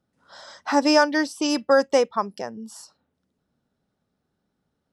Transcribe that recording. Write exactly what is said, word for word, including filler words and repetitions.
Heavy undersea birthday pumpkins.